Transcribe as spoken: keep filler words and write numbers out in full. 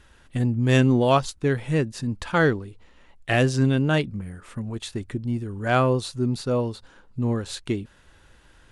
and men lost their heads entirely, as in a nightmare from which they could neither rouse themselves nor escape.